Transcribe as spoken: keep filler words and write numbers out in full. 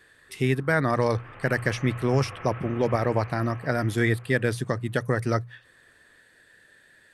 hétben arról Kerekes Miklóst, lapunk globál rovatának elemzőjét kérdezzük, aki gyakorlatilag